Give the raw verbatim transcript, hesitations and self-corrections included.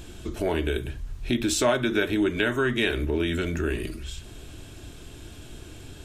Disappointed, he decided that he would never again believe in dreams.